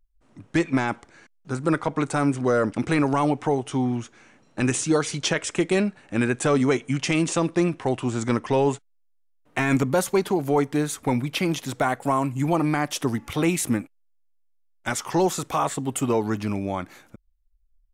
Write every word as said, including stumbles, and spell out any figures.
bitmap, there's been a couple of times where I'm playing around with Pro Tools and the C R C checks kick in and it'll tell you, wait, you changed something, Pro Tools is gonna close. And the best way to avoid this, when we change this background, you wanna match the replacement as close as possible to the original one.